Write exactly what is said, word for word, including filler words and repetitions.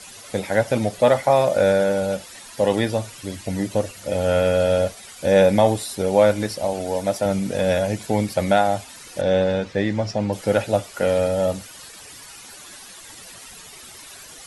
في الحاجات المقترحة، آه، ترابيزة للكمبيوتر، آه، آه، ماوس وايرلس، أو مثلا آه، هيدفون سماعة. آه، تلاقيه مثلا مقترح لك آه،